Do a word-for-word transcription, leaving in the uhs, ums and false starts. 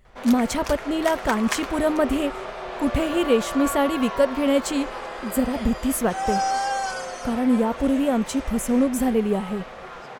माझ्या पत्नीला कांचीपुरममध्ये कुठेही रेशमी साडी विकत घेण्याची जरा भीतीच वाटते, कारण यापूर्वी आमची फसवणूक झालेली आहे.